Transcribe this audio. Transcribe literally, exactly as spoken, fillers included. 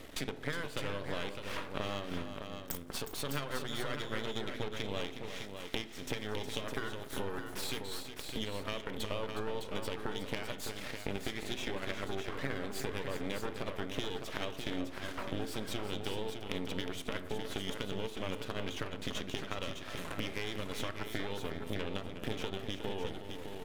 see the parents that I don't like. Um, so somehow every year I get wrangled into coaching like eight to ten year old soccer or six, you know, and up and child girls, and it's like herding cats. And the biggest issue I have with the parents that have like never taught their kids how to listen to an adult and to be respectful. So you spend the most amount of time just trying to teach a kid how to behave on the soccer field, or you know, not pinch other people, or